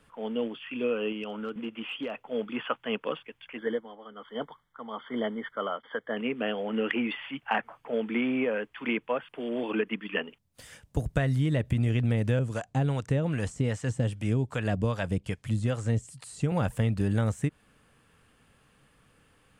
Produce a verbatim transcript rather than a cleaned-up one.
On a aussi là, on a des défis à combler certains postes, que tous les élèves vont avoir un enseignant pour commencer l'année scolaire. Cette année, ben, on a réussi à combler euh, tous les postes pour le début de l'année. Pour pallier la pénurie de main-d'œuvre à long terme, le C S S H B O collabore avec plusieurs institutions afin de lancer